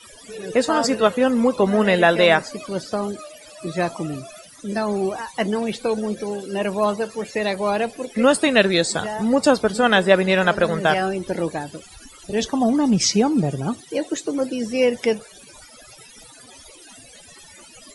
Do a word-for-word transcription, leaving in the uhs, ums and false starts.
Es una situación muy común en la aldea. Situación ya común. No, no estoy muy nerviosa por ser ahora porque... No estoy nerviosa. Muchas personas ya vinieron a preguntar. Ya he interrogado. Pero es como una misión, ¿verdad? Yo costumo decir que